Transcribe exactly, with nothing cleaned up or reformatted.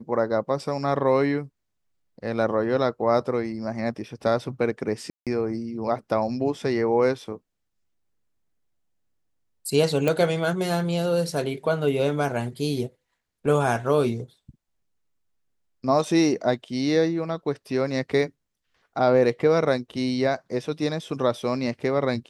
por acá pasa un arroyo, el arroyo de la cuatro y imagínate, eso estaba súper crecido y hasta un bus se llevó eso. Sí, eso es lo que a mí más me da miedo de salir cuando yo en Barranquilla, los arroyos. No, sí, aquí hay una cuestión y es que, a ver, es que Barranquilla, eso tiene su razón y es que Barranquilla